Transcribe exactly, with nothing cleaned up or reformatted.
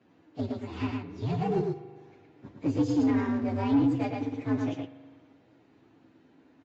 Position on the line is got to concentrate.